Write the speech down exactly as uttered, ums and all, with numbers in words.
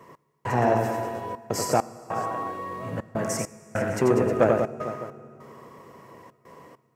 have a start. You know, it seems intuitive, but